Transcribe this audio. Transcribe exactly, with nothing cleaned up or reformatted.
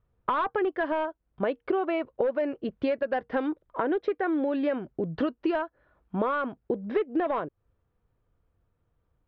आपणिकः microwave oven इत्येतदर्थम् अनुचितं मूल्यम् उद्धृत्य माम् उद्विग्नवान्।